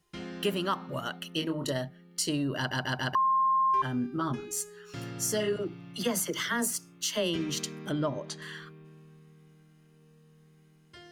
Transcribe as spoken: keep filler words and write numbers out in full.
giving up work in order to uh, uh, uh, um, mums. So yes, it has changed a lot.